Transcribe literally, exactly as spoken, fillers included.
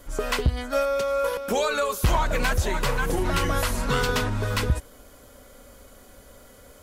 Pour a little swag in that chick.